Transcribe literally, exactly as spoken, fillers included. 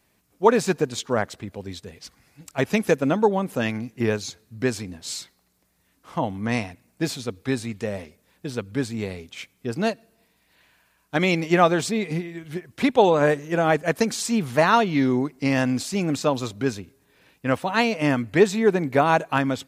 What is it that distracts people these days? I think that the number one thing is busyness. Oh man, this is a busy day. This is a busy age, isn't it? I mean, you know, there's people, uh, you know, I, I think see value in seeing themselves as busy. You know, if I am busier than God, I must